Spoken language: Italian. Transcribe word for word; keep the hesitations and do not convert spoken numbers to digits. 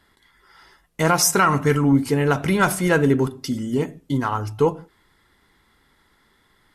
Era strano per lui che nella prima fila delle bottiglie, in alto